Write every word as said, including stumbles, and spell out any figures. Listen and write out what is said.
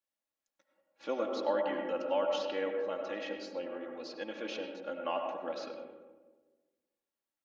Phillips argued that large-scale plantation slavery was inefficient and not progressive.